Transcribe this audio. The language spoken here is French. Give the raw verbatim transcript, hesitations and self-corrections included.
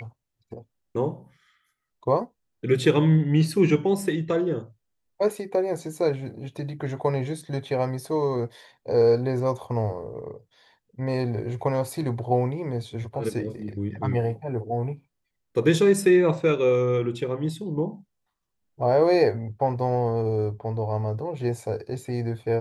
Non? Quoi? Le tiramisu, je pense, c'est italien. Ah, c'est italien, c'est ça. Je, je t'ai dit que je connais juste le tiramisu, euh, euh, les autres non. euh, mais le- je connais aussi le brownie, mais je je Ah, pense le que c'est brownie, oui, c'est oui. américain, le brownie. T'as déjà essayé à faire euh, le tiramisu, non? Ouais, ouais, pendant, euh, pendant Ramadan, j'ai essa- essayé de faire